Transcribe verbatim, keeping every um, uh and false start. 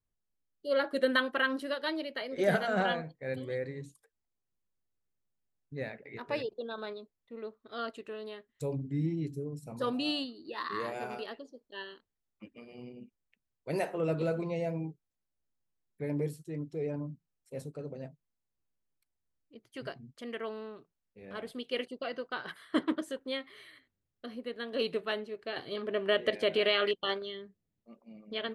Itu lagu tentang perang juga kan, nyeritain Iya, kejahatan perang itu. Cranberries. Ya, kayak gitu. Apa ya itu namanya dulu eh, judulnya? Zombie itu sama. Zombie, ya, Iya. zombie aku suka. Mm-mm. Banyak kalau lagu-lagunya yang Cranberries itu yang, itu yang saya suka tuh banyak. Itu juga Mm-mm. cenderung Ya. harus mikir juga itu Kak. Maksudnya oh, itu tentang kehidupan juga yang benar-benar Ya. terjadi realitanya. Mm-mm. Ya kan